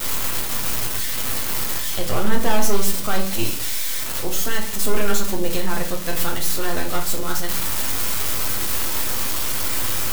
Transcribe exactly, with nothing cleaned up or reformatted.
Että onhan tää siis kaikki, uskon, että suurin osa kumminkin Harry Potter-fanista tulee tämän katsomaan sen